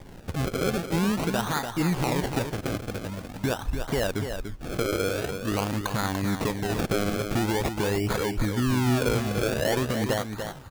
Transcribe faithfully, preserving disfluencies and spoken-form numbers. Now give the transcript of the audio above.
Der har indhold. Ja, det er det. Long time ago, we were playing